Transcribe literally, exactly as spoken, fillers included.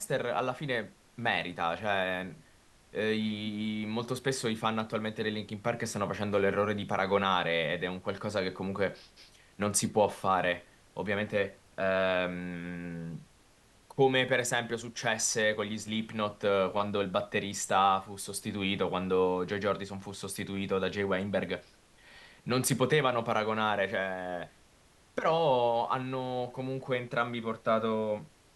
alla fine merita, cioè eh, i- molto spesso i fan attualmente dei Linkin Park stanno facendo l'errore di paragonare ed è un qualcosa che comunque non si può fare. Ovviamente, ehm, come per esempio successe con gli Slipknot eh, quando il batterista fu sostituito, quando Joy Jordison fu sostituito da Jay Weinberg, non si potevano paragonare, cioè, però hanno comunque entrambi portato